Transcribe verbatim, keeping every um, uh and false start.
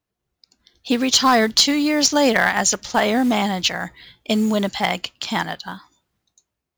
He retired two years later as a player-manager in Winnipeg, Canada.